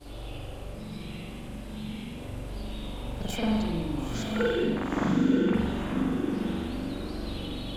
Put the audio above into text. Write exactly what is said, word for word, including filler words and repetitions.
Зачем ты не можешь?